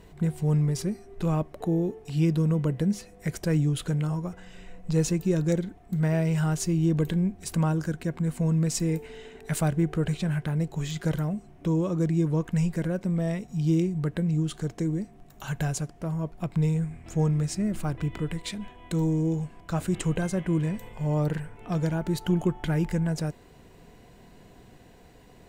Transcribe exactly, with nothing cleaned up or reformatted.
अपने फ़ोन में से, तो आपको ये दोनों बटन्स एक्स्ट्रा यूज़ करना होगा। जैसे कि अगर मैं यहाँ से ये बटन इस्तेमाल करके अपने फ़ोन में से एफ आर पी प्रोटेक्शन हटाने की कोशिश कर रहा हूँ, तो अगर ये वर्क नहीं कर रहा तो मैं ये बटन यूज़ करते हुए हटा सकता हूँ अपने फ़ोन में से एफ आर पी प्रोटेक्शन। तो काफ़ी छोटा सा टूल है, और अगर आप इस टूल को ट्राई करना चाहते